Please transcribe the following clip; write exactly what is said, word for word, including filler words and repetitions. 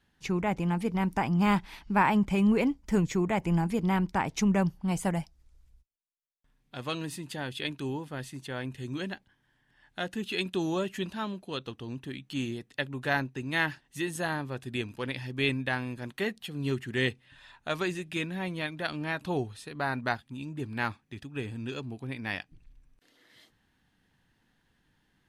trú Đài Tiếng nói Việt Nam tại Nga, và anh Thế Nguyễn, thường trú Đài Tiếng nói Việt Nam tại Trung Đông ngay sau đây. À, vâng, xin chào chị Anh Tú và xin chào anh Thế Nguyễn ạ. À, thưa chị Anh Tú, chuyến thăm của Tổng thống Thổ Nhĩ Kỳ Erdogan tới Nga diễn ra vào thời điểm quan hệ hai bên đang gắn kết trong nhiều chủ đề. À, vậy dự kiến hai nhà lãnh đạo Nga Thổ sẽ bàn bạc những điểm nào để thúc đẩy hơn nữa mối quan hệ này ạ?